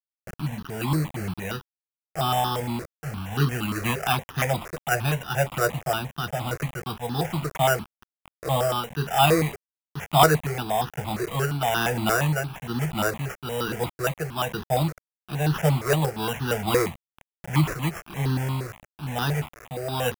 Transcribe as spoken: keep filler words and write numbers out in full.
you two do. Um, really, really, I kind of, I had, I had certain times, certain repeaters, but most of the time, uh, that I started doing a master from the early nineties to the mid nineties, uh, it was selected right at home, and then some yellow version away. We switched in ninety-four